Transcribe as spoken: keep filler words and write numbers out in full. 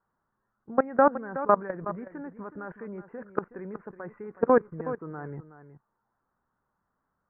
Мы не должны ослаблять бдительность в отношении тех, кто стремится посеять рознь между нами.